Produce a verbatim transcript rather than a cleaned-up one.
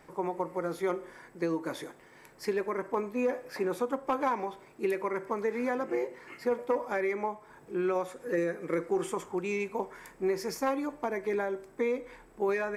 como Corporación de Educación. Si le correspondía, si nosotros pagamos y le correspondería a la P, ¿cierto?, haremos los eh, recursos jurídicos necesarios para que la P pueda